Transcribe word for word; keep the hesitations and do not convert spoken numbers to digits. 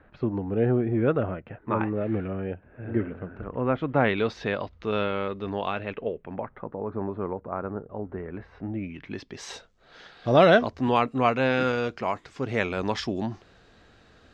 Episodenummeret i huet, det har jeg ikke, men Nei. Det er mulig å google frem til. Og det er så deilig å se at uh, det nå er helt åpenbart at Alexander Sørloth er en aldeles nydelig spiss. Ja, det er det. At nå er, nå er det klart for hele nasjonen.